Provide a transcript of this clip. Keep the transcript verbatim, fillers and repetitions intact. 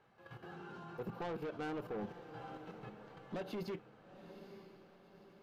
with a quadrojet manifold. Much easier